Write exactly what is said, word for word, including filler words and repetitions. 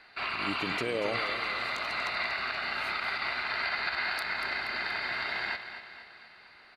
You can tell.